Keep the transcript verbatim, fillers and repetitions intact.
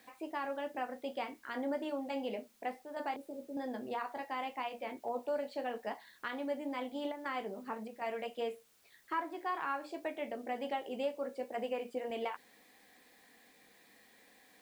Taxi കാറുകൾ പ്രവർത്തിക്കാൻ അനുമതി ഉണ്ടെങ്കിലും പ്രസ്തുത പരിസരത്തു നിന്നും യാത്രക്കാരെ കയറ്റാൻ ഓട്ടോറിക്ഷകൾക്ക് അനുമതി നൽകിയില്ലെന്നായിരുന്നു ഹർജിക്കാരുടെ കേസ്. ഹർജിക്കാർ ആവശ്യപ്പെട്ടിട്ടും പ്രതികൾ ഇതേക്കുറിച്ച് പ്രതികരിച്ചിരുന്നില്ല.